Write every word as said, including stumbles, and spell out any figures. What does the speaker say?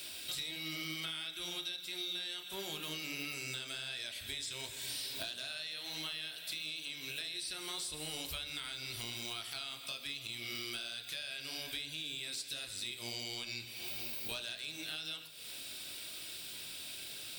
معدودة ليقولن ما يحبسه ألا يوم يأتيهم ليس مصروفا عنهم وحاق بهم ما كانوا به يستهزئون ولئن أذق